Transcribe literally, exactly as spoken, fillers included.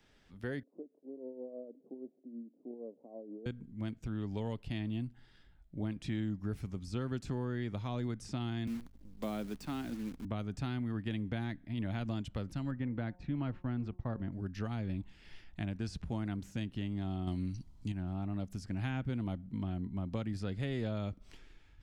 Very quick little uh, touristy tour of Hollywood. Went through Laurel Canyon, went to Griffith Observatory, the Hollywood sign. By the time by the time we were getting back, you know, had lunch. By the time we were getting back to my friend's apartment, we're driving, and at this point, I'm thinking, um, you know, I don't know if this is gonna happen. And my my my buddy's like, hey, uh,